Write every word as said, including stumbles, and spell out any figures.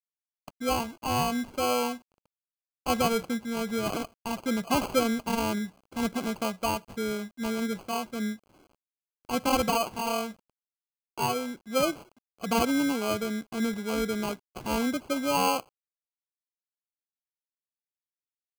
Yeah, um, so, as I was thinking as you were asking the question, um, kind of put myself back to my younger self, and I thought about how I was abiding in the Lord and, and His Word and like trying to figure out